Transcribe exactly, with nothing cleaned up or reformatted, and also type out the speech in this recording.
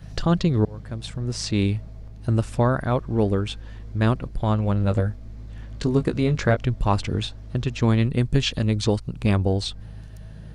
taunting roar comes from the sea, and the far-out rollers mount upon one another, to look at the entrapped impostors, and to join in impish and exultant gambols.